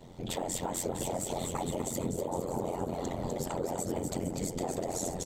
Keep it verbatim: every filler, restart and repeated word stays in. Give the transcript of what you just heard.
Trespassing against the life and safety of all around, is arrested to disturb us.